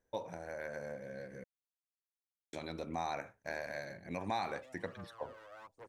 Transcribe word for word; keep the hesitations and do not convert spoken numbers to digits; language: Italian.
Oh, eh, bisogna del mare, è, è normale, ti capisco.